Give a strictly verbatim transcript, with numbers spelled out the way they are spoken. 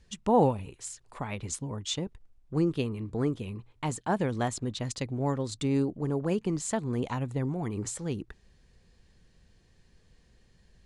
"Boys," cried his lordship, winking and blinking, as other less majestic mortals do when awakened suddenly out of their morning sleep.